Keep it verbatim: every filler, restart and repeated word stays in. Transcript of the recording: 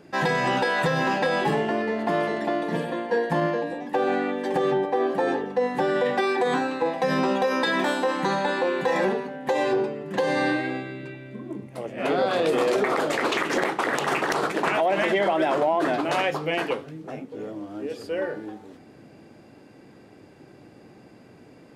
I wanted to hear it on that walnut. Nice banjo. Thank you. Yes, sir.